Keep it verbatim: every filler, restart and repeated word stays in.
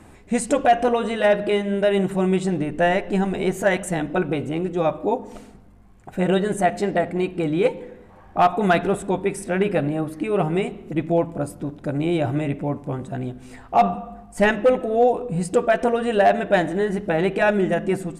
Histopathology lab के अंदर information देता है कि हम ऐसा एक सैंपल भेजेंगे जो आपको फेरोजन सेक्शन टेक्निक के लिए आपको माइक्रोस्कोपिक स्टडी करनी है उसकी, और हमें रिपोर्ट प्रस्तुत करनी है या हमें रिपोर्ट पहुंचानी है। अब सैंपल को हिस्टोपैथोलॉजी लैब में पहुंचने से पहले क्या मिल जाती है सूचना